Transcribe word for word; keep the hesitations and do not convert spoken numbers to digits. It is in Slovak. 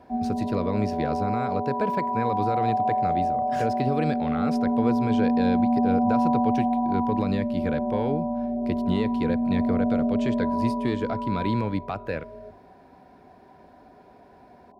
sa cítila veľmi zviazaná, ale to je perfektné, lebo zároveň je to pekná výzva. Teraz keď hovoríme o nás, tak povedzme, že e, dá sa to počuť podľa nejakých repov. Keď nejaký rap, nejakého rapera počuješ, tak zisťuješ, že aký má rímový pater.